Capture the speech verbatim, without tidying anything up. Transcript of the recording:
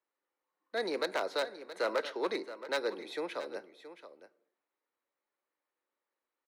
那你们打算怎么处理那个女凶手呢？